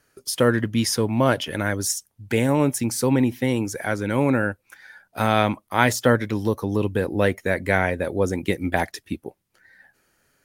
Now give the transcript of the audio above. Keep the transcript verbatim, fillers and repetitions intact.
started to be so much, and I was balancing so many things as an owner, um, I started to look a little bit like that guy that wasn't getting back to people.